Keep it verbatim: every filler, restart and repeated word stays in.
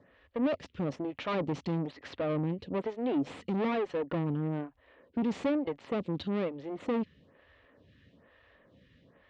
The next person who tried this dangerous experiment was his niece, Eliza Garnerer, who descended several times in safe